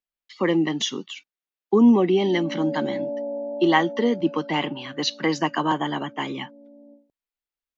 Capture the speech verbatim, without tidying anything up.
foren vençuts. Un morí en l'enfrontament i l'altre d'hipotèrmia després d'acabada la batalla.